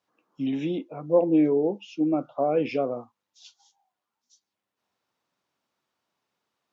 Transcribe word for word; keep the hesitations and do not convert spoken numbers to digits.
Il vit à Bornéo, Sumatra et Java.